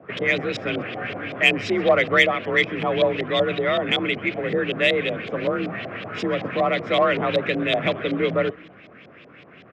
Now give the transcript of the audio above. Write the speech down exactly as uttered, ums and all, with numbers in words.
Kansas and, and see what a great operation, how well regarded they are, and how many people are here today to, to learn, see what the products are and how they can uh, help them do a better